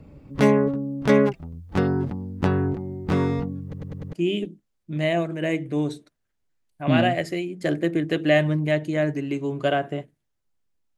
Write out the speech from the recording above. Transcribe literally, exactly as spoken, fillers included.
कि मैं और मेरा एक दोस्त, हमारा हम्म। ऐसे ही चलते फिरते प्लान बन गया कि यार दिल्ली घूम कर आते हैं।